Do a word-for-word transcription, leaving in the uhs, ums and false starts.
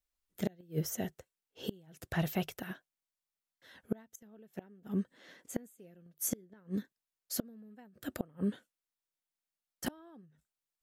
glittrade ljuset, helt perfekta. Rapsy håller fram dem, sen ser hon åt sidan, som om hon väntar på någon. Tom!